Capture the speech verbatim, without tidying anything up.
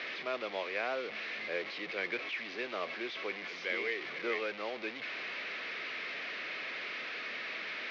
maire de Montréal, euh, qui est un gars de cuisine en plus, politicien ben oui, ben de oui. renom, Denis